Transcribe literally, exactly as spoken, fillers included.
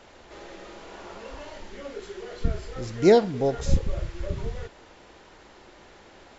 sberbox